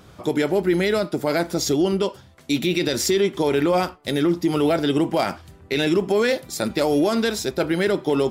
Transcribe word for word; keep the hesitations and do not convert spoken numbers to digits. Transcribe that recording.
Copiapó primero, Antofagasta segundo, Iquique tercero y Cobreloa en el último lugar del grupo A. En el grupo B, Santiago Wanderers está primero, Colo